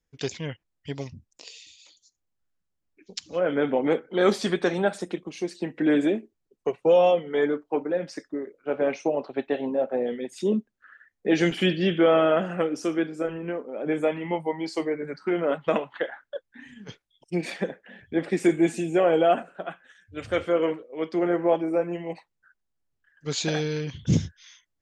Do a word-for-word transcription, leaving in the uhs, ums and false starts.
peut-être mieux. Mais bon. Ouais, mais bon, mais, mais aussi vétérinaire, c'est quelque chose qui me plaisait autrefois, mais le problème, c'est que j'avais un choix entre vétérinaire et médecine. Et je me suis dit, ben, sauver des animaux, des animaux vaut mieux sauver des êtres humains. Donc, j'ai pris cette décision et là, je préfère retourner voir des animaux. Bah, c'est